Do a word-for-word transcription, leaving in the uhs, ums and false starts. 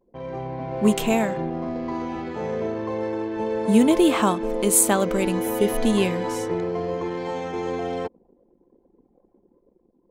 We care. Unity Health is celebrating fifty years.